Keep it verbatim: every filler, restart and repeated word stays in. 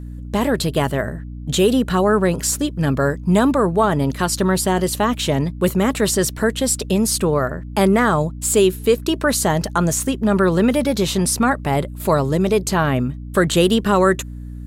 better together. J D Power ranks Sleep Number number one in customer satisfaction with mattresses purchased in-store. And now, save fifty percent on the Sleep Number Limited Edition Smart Bed for a limited time. For J D Power